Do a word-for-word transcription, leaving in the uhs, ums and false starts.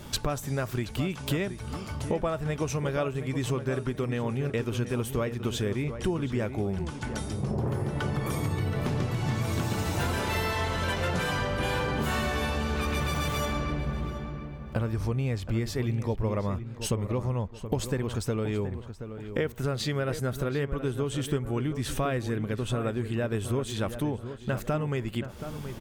Σπα στην Αφρική και ο Παναθηναϊκός, ο μεγάλος νικητής στο ντέρμπι των αιωνίων, έδωσε τέλος στο αίτητο σερί του Ολυμπιακού. Ραδιοφωνία ες μπι ες, ελληνικό πρόγραμμα. Στο μικρόφωνο, ο Στέρικος Καστελορίου. Έφτασαν σήμερα στην Αυστραλία οι πρώτες δόσεις του εμβολίου της Pfizer με εκατόν σαράντα δύο χιλιάδες δόσεις αυτού να φτάνουν με ειδική